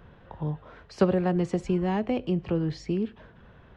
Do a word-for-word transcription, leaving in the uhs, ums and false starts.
sobre la necesidad de introducir